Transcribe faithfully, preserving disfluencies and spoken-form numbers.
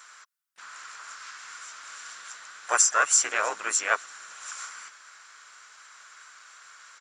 поставь сериал друзья